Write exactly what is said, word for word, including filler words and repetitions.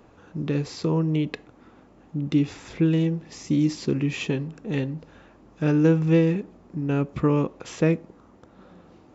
Desonide Difflam C Solution and Aleve Naproxen